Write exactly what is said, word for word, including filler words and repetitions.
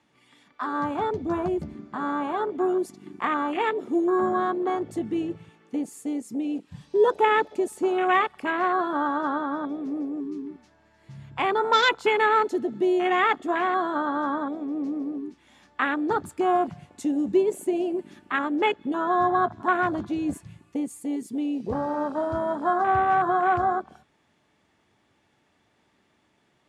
I am brave, I am bruised, I am who I'm meant to be. This is me, look out, 'cause here I come. And I'm marching on to the beat I drum. I'm not scared to be seen, I make no apologies. This is me, whoa.